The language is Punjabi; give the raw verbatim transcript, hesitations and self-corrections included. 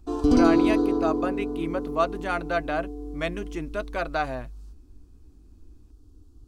ਪੁਰਾਣੀਆਂ ਕਿਤਾਬਾਂ ਦੀ ਕੀਮਤ ਵਧ ਜਾਣ ਦਾ ਡਰ ਮੈਨੂੰ ਚਿੰਤਤ ਕਰਦਾ ਹੈ।